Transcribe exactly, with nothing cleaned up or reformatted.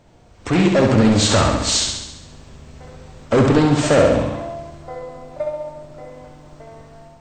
Pre-opening stance. Opening form.